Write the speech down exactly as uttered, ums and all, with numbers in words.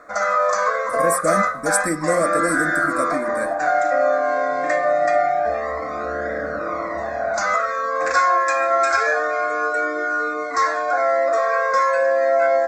Horrez gain, beste himno bat ere identifikatu dute.